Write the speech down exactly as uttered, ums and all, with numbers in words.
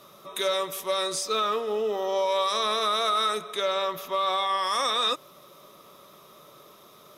فسواك فعدل